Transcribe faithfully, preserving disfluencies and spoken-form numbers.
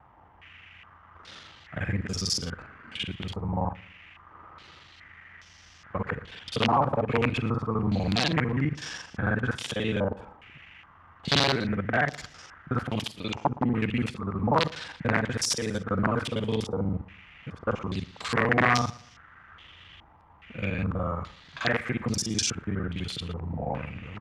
I think this is it. Should just a little more. Okay, so now if I go into this a little more manually, and I just say that here in the back, this one could be reduced a little more, then I just say that the noise levels, and especially chroma and uh, high frequencies, should be reduced a little more.